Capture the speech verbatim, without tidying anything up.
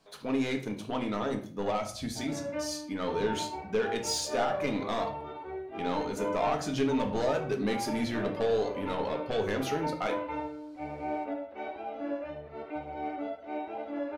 twenty-eighth and twenty-ninth the last two seasons. You know, there's there it's stacking up. You know, is it the oxygen in the blood that makes it easier to pull, you know, uh, pull hamstrings? I